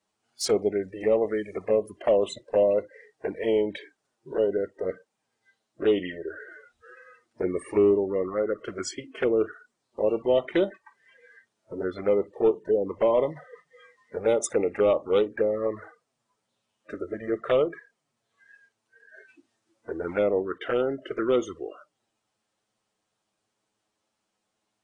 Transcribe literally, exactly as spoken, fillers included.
so that it'd be elevated above the power supply and aimed right at the radiator. Then the fluid will run right up to this heat killer water block here, and there's another port there on the bottom, and that's going to drop right down to the video card, and then that'll return to the reservoir.